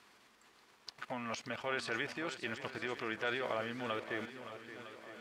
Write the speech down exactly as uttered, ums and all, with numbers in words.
con los mejores servicios y nuestro objetivo prioritario ahora mismo, una vez que